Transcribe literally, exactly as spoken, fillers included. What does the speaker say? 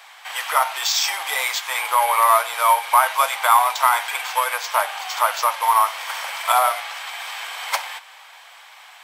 You've got this shoegaze thing going on, you know, My Bloody Valentine, Pink Floyd type type stuff going on. Um,